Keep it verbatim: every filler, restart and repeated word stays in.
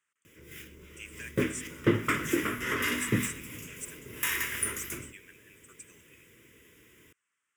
Defects.